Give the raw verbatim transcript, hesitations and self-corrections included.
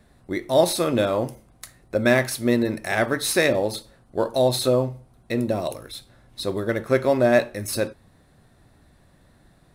We also know the max, min, and average sales were also in dollars. So we're going to click on that and set